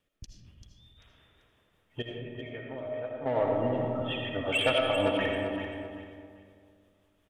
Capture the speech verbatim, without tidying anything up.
Il existe également un traitement en ligne ainsi qu'une recherche par mots-clés.